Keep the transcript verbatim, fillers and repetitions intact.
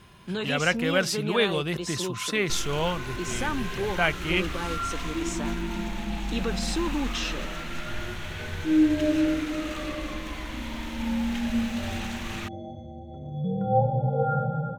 Y habrá que ver si luego de este suceso, de este ataque,